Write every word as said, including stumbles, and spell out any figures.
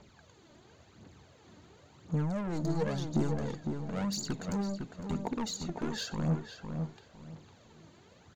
У него день рождения, Костик, и Костик вышел.